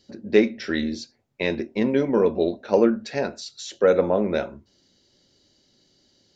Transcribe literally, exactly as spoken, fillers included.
date trees, and innumerable colored tents spread among them.